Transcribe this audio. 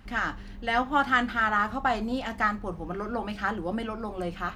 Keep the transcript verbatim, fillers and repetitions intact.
ค่ะแล้วพอทานพาราเข้าไปนี่อาการปวดหัวมันลดลงไหมคะหรือว่าไม่ลดลงเลยคะ